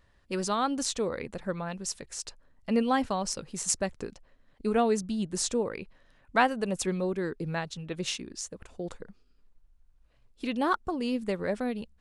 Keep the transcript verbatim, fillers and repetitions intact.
It was on the story that her mind was fixed, and in life also, he suspected, it would always be the story, rather than its remoter imaginative issues that would hold her. He did not believe there were ever any